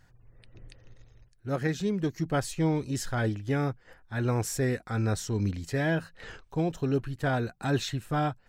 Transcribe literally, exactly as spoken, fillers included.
Le régime d'occupation israélien a lancé un assaut militaire contre l'hôpital Al-Shifa